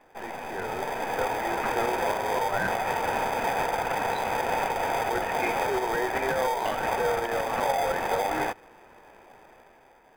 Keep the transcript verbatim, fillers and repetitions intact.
Whiskey two radio on stereo Norway W.